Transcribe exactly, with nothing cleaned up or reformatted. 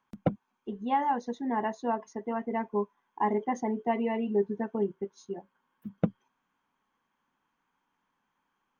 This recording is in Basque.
Egia da osasun arazoak, esate baterako arreta sanitarioari lotutako infekzioak.